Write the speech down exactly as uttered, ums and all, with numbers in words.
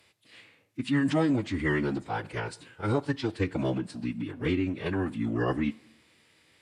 If you're enjoying what you're hearing on the podcast, I hope that you'll take a moment to leave me a rating and a review wherever you